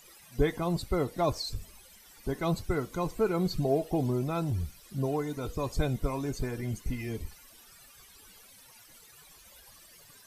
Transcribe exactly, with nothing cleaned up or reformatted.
Det kan spøkas. Det kan spøkas for de små kommunene nå i disse sentraliseringstider.